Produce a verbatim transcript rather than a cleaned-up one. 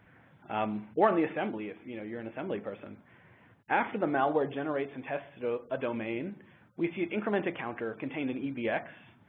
Um, or in the assembly, if you know, you're an assembly person. After the malware generates and tests a domain, we see an incremented counter contained in E B X